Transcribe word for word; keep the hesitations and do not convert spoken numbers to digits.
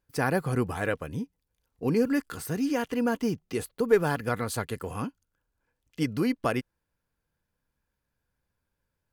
चालकहरू भएर पनि उनीहरूले कसरी यात्रीमाथि त्यस्तो व्यवहार गर्न सकेको हँ? ती दुई परि